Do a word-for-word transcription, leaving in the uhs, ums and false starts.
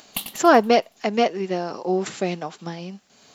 so I met I met with a old friend of mine